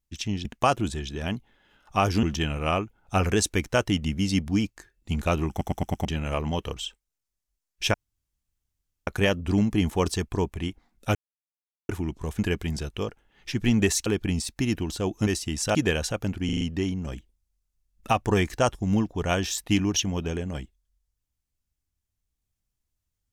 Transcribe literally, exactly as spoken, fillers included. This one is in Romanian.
patruzeci de ani, a ajuns general al respectatei divizii Buick din cadrul General Motors. Și a creat drum prin forțe proprii, a vârful profund întreprinzător și prin deschidere prin spiritul său în vesiei sa, deschiderea sa pentru idei noi. A proiectat cu mult curaj stiluri și modele noi.